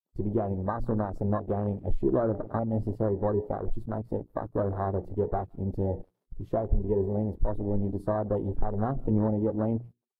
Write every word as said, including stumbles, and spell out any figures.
to be gaining muscle mass and not gaining a shitload of unnecessary body fat, which just makes it a fuckload harder to get back into the shape and to get as lean as possible when you decide that you've had enough and you want to get lean.